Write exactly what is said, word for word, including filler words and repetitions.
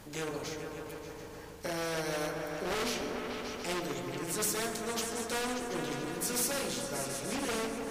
euros. Uh, hoje, em dois mil e dezassete, nós votamos, em dois mil e dezasseis, dá-nos uma ideia,